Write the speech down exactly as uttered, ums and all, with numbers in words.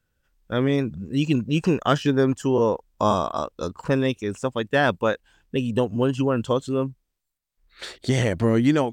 I mean, you can you can usher them to a a, a clinic and stuff like that, but nigga, you don't wouldn't you want to talk to them? Yeah, bro. You know,